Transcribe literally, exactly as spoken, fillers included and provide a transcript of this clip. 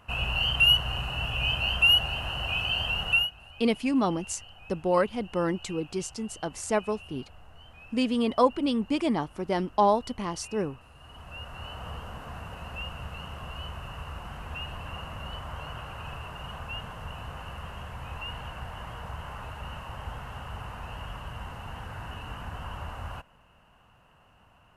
In a few moments, the board had burned to a distance of several feet, leaving an opening big enough for them all to pass through.